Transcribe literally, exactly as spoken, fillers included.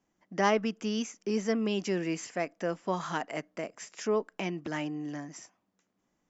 Diabetes is a major risk factor for heart attacks, stroke and blindness.